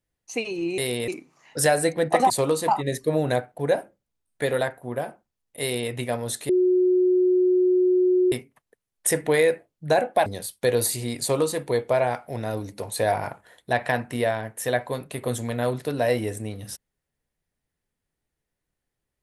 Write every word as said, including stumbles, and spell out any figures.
Eh, Sí. o sea, haz de O cuenta sea, que solo se tienes como una cura, pero la cura, eh, digamos que se puede dar para niños, pero sí, solo se puede para un adulto. O sea, la cantidad se la con- que consumen adultos, la de diez niños.